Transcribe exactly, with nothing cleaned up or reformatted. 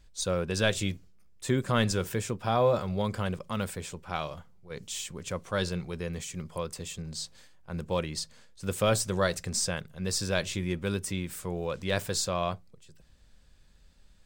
So there's actually two kinds of official power and one kind of unofficial power, which which are present within the student politicians and the bodies. So the first is the right to consent, and this is actually the ability for the F S R, which is the